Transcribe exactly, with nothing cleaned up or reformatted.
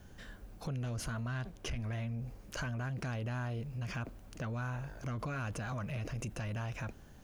คนเราสามารถแข็งแรงทางร่างกายได้นะครับแต่ว่าเราก็อาจจะอ่อนแอทางจิตใจได้ครับ